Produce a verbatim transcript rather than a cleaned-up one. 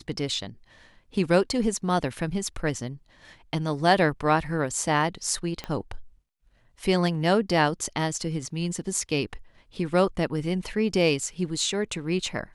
expedition. He wrote to his mother from his prison, and the letter brought her a sad, sweet hope. Feeling no doubts as to his means of escape, he wrote that within three days he was sure to reach her.